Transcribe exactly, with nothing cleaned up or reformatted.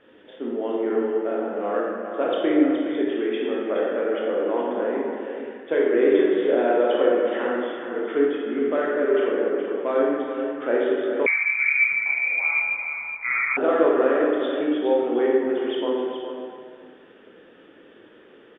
than one euro uh, an hour. So that's been that's been a situation where firefighters for a long time. It's outrageous. Uh, that's why we can't recruit new firefighters whenever there's profound crisis. Darrell O'Brien just keeps walking away from his responsibility.